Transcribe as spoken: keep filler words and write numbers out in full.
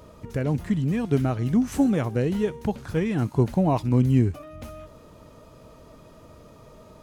Les talents culinaires de Marie-Lou font merveille pour créer un cocon harmonieux.